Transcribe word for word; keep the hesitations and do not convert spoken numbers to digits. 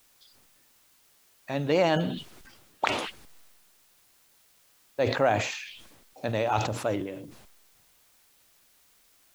And then they crash and they're utter failure.